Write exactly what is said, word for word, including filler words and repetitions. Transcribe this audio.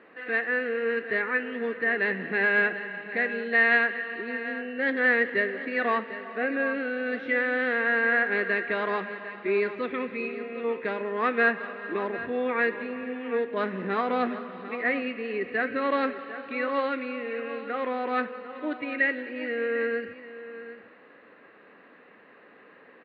فأنت عنه تلهى كلا إنها تذكرة فمن شاء ذكره في صحف مكرمة مرفوعة مطهرة بأيدي سفرة كرام بررة قتل الإنسان